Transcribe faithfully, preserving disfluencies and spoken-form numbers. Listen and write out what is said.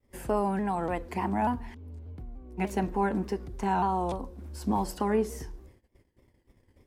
phone or with camera. It's important to tell small stories